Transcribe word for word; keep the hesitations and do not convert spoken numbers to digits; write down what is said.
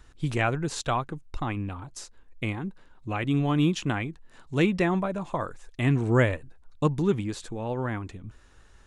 He gathered a stalk of pine knots, and, lighting one each night, lay down by the hearth and read, oblivious to all around him.